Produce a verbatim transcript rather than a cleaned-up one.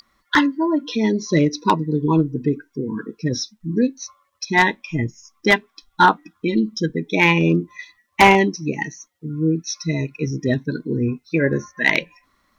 I really can say it's probably one of the big four, because Roots Tech has stepped up into the game, and yes, Roots Tech is definitely here to stay.